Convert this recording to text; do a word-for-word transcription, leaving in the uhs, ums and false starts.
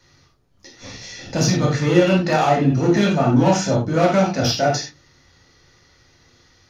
Das Überqueren der einen Brücke war nur für Bürger der Stadt